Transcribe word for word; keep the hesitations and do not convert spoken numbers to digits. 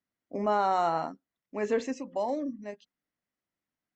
Uma, um exercício bom, né,